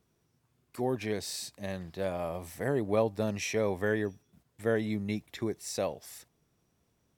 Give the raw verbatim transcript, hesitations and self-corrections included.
gorgeous and uh, very well done show. Very, very unique to itself.